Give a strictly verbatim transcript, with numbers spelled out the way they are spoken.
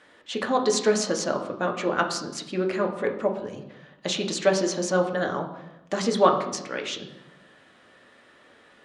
She can't distress herself about your absence if you account for it properly, as she distresses herself now. That is one consideration.